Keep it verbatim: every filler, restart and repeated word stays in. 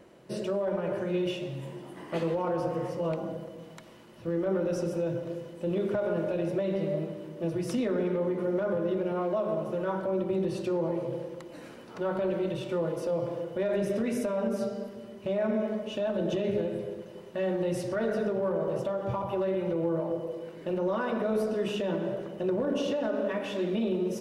Destroy my creation by the waters of the flood. So remember, this is the, the new covenant that he's making. And as we see a rainbow, we can remember that even in our loved ones, they're not going to be destroyed. Not going to be destroyed. So we have these three sons, Ham, Shem, and Japheth, and they spread through the world. They start populating the world. And the line goes through Shem. And the word Shem actually means